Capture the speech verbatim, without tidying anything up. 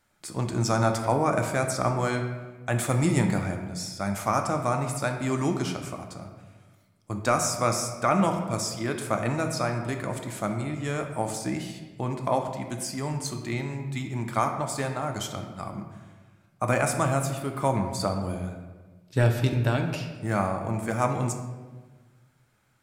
Und in seiner Trauer erfährt Samuel ein Familiengeheimnis. Sein Vater war nicht sein biologischer Vater. Und das, was dann noch passiert, verändert seinen Blick auf die Familie, auf sich und auch die Beziehung zu denen, die ihm gerade noch sehr nahe gestanden haben. Aber erstmal herzlich willkommen, Samuel. Ja, vielen Dank. Ja, und wir haben uns